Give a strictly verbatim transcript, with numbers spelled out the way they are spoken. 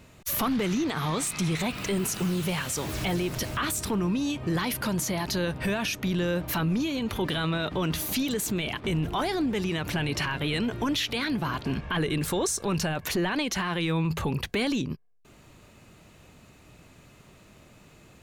Von Berlin aus direkt ins Universum. Erlebt Astronomie, Live-Konzerte, Hörspiele, Familienprogramme und vieles mehr in euren Berliner Planetarien und Sternwarten. Alle Infos unter planetarium punkt berlin.